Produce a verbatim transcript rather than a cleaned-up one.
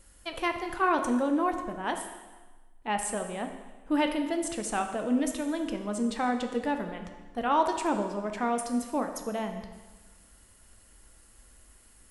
"Can't Captain Carleton go north with us?" asked Sylvia, who had convinced herself that when Mister Lincoln was in charge of the government, that all the troubles over Charleston's forts would end.